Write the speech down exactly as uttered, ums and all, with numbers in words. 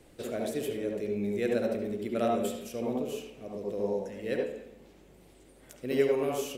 Ευχαριστήσω για την ιδιαίτερα τιμητική παράδοση του σώματος από το ΕΙΕΠ. Είναι γεγονός